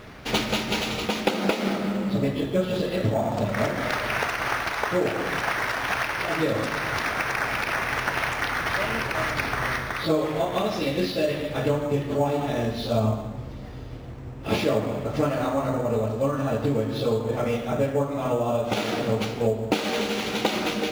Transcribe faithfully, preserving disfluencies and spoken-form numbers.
这边就就是 Apple 啊，这样，哦，thank you. So honestly, in this setting, I don't get quite as um, a show. I'm trying to, I want everyone to learn how to do it. So I mean, I've been working on a lot of, you know, well,